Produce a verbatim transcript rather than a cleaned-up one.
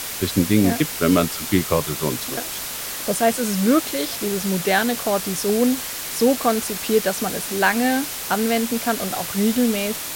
Dingen ja. gibt, wenn man zu viel Cortison zuspricht. Ja. Das heißt, es ist wirklich dieses moderne Cortison so konzipiert, dass man es lange anwenden kann und auch regelmäßig